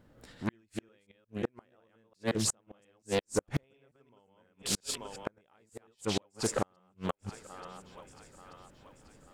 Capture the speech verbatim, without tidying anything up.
really feeling it in my elements in some ways. It's the pain of the moment, the smoke, and the ice of what's to come.